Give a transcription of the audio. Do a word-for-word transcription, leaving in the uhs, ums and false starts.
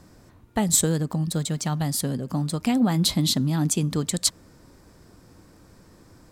办所有的工作就交办所有的工作，该完成什么样的进度就